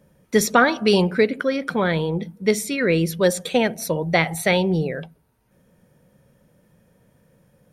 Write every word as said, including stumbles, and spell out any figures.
Despite being critically acclaimed, the series was cancelled that same year.